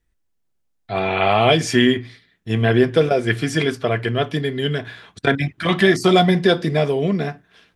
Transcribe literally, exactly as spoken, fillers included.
Ay, sí. Y me avientas las difíciles para que no atine ni una. O sea, ni- creo que solamente he atinado una.